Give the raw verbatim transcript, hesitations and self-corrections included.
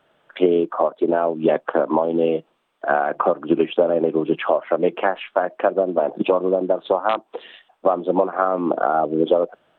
که کارتینو یک ماین کارگزارش دارن روز چهارشنبه کشف کردن و انفجار دادن در ساحه و همزمان هم وزارت